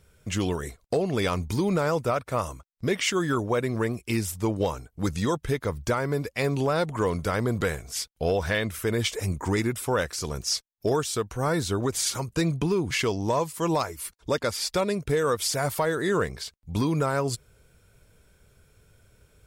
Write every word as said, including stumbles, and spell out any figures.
Jewelry, only on Blue Nile dot com. Make sure your wedding ring is the one with your pick of diamond and lab-grown diamond bands, all hand-finished and graded for excellence. Or surprise her with something blue she'll love for life, like a stunning pair of sapphire earrings. Blue Nile's